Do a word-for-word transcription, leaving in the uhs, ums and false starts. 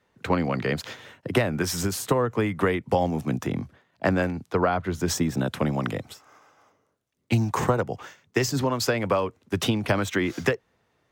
twenty-one games. Again, this is a historically great ball movement team. And then the Raptors this season at twenty-one games. Incredible. This is what I'm saying about the team chemistry. That